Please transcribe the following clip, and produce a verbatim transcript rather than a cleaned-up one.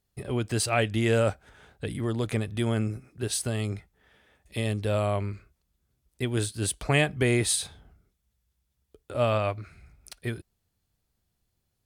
with this idea that you were looking at doing this thing. And um, it was this plant-based, uh, it,